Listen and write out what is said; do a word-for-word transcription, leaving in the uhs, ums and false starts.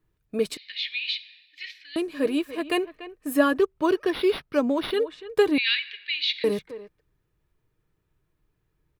مےٚ چھ تشویش ز سٲنۍ حریف ہیکن زیادٕ پرکشش پروموشن تہٕ رعایتہٕ پیش کٔرتھ۔